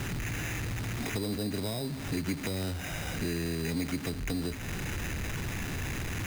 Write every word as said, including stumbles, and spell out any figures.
Falamos em intervalo, a equipa é uma equipa que estamos a,